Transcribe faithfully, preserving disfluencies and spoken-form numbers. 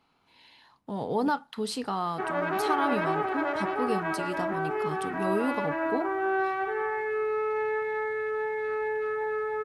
어 워낙 도시가 좀 사람이 많고 바쁘게 움직이다 보니까 좀 여유가 없고